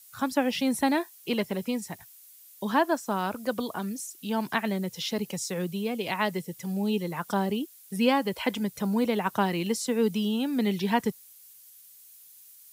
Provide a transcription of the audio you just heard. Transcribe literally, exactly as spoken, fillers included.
خمسة وعشرين سنة إلى ثلاثين سنة. وهذا صار قبل أمس يوم أعلنت الشركة السعودية لإعادة التمويل العقاري زيادة حجم التمويل العقاري للسعوديين من الجهات